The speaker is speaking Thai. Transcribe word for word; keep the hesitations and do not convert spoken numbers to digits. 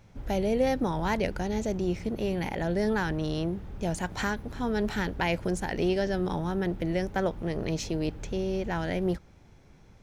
ไปเรื่อยๆหมอว่าเดี๋ยวก็น่าจะดีขึ้นเองแหละแล้วเรื่องเหล่านี้เดี๋ยวสักพักพอมันผ่านไปคุณสาลี่ก็จะมองว่ามันเป็นเรื่องตลกหนึ่งในชีวิตที่เราได้มี